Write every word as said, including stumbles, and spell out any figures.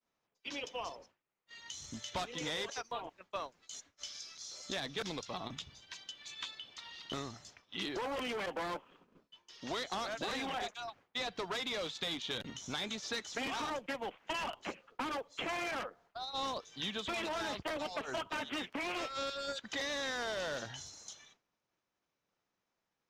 Give me the phone. You fucking ape. That phone. The phone. Yeah, give him the phone. Uh, you. Where were you at, bro? Where, uh, where you at? Be at the radio station. ninety-six. Man, I don't give a fuck. I don't care. Oh, you just want to understand what the fuck I just did? I don't care.